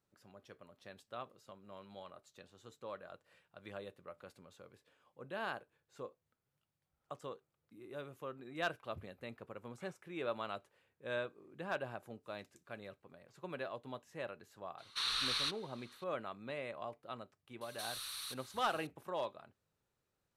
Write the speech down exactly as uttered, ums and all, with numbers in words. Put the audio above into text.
som man köper någon tjänst av, som någon månadstjänst, och så står det att, att vi har jättebra customer service. Och där så, alltså, jag får hjärtklappningen att tänka på det, för sen skriver man att uh, det här det här funkar inte, kan ni hjälpa mig? Så kommer det automatiserade svar. Men som nog har mitt förnamn med och allt annat kiva där, men de svarar inte på frågan.